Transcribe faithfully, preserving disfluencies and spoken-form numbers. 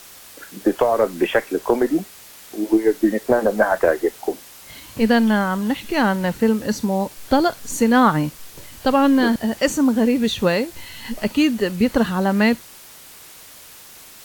بتعرض بشكل كوميدي وبنتمنى انها تعجبكم. اذا عم نحكي عن فيلم اسمه طلق صناعي. طبعا اسم غريب شوي، اكيد بيطرح علامات